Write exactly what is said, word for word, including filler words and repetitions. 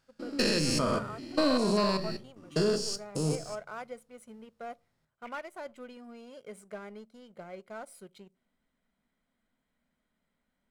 बहुत ही मशहूर हो रहा है। और आज एसबीएस हिंदी पर हमारे साथ जुड़ी हुई इस गाने की गायिका सुचित्रा।